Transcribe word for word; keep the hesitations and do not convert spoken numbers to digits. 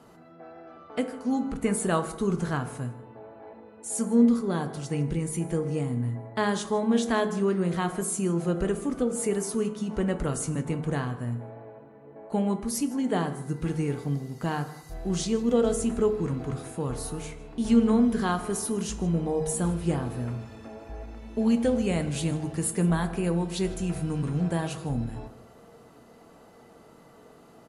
A que clube pertencerá o futuro de Rafa? Segundo relatos da imprensa italiana, a AS Roma está de olho em Rafa Silva para fortalecer a sua equipa na próxima temporada. Com a possibilidade de perder Romelu Lukaku, os giallorossi procuram por reforços e o nome de Rafa surge como uma opção viável. O italiano Gianluca Scamacca é o objetivo número um da AS Roma.